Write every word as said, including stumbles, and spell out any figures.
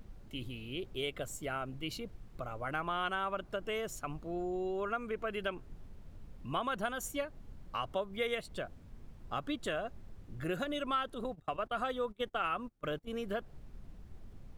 तिः एकस्यां दिशि प्रवणमाना वर्तते, सम्पूर्णं विपदिदम्। मम धनस्य अपव्ययश्च, अपि च गृहनिर्मातुः भवतः योग्यतां प्रतिनिधत्।